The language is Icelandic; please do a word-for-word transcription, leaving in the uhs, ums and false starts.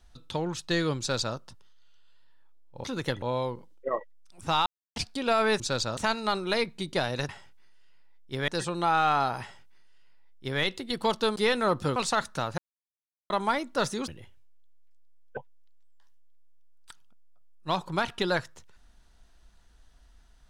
tólf stigum sem sagt og, og það er virkilega við sem sagt þennan leik í gær ég veit svona ég veit ekki hvort um generalpökk sagt það það er bara mætast í úrslitinni nokkuð merkilegt